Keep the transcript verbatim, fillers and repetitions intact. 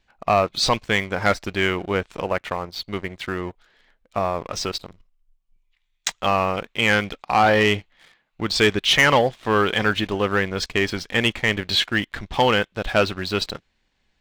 uh, something that has to do with electrons moving through uh, a system. Uh, and I would say the channel for energy delivery in this case is any kind of discrete component that has a resistant.